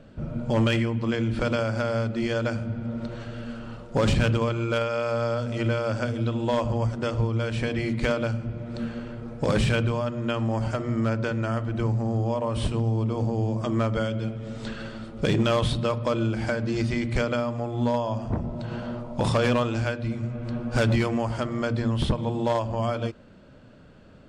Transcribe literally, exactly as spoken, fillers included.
ومن يضلل فلا هادي له، واشهد ان لا اله الا الله وحده لا شريك له، واشهد ان محمدا عبده ورسوله. اما بعد، فان اصدق الحديث كلام الله، وخير الهدي هدي محمد صلى الله عليه